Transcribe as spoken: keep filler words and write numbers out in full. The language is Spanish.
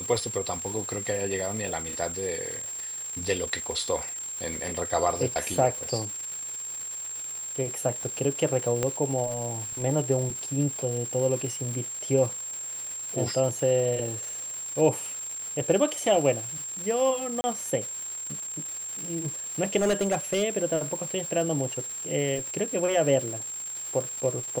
presupuesto, pero tampoco creo que haya llegado ni a la mitad de, de lo que costó en, en recabar de taquilla, Exacto. pues. Exacto. Creo que recaudó como menos de un quinto de todo lo que se invirtió. Uf. Entonces, uff, esperemos que sea buena. Yo no sé. No es que no le tenga fe, pero tampoco estoy esperando mucho. Eh, creo que voy a verla por, por,